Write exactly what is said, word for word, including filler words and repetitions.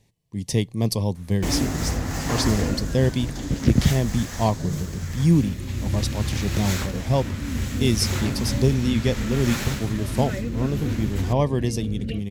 we take mental health very seriously, especially when it comes to therapy. It can be awkward, but the beauty of our sponsorship now with BetterHelp is the accessibility that you get literally over your phone or on the computer, however it is that you need to communicate.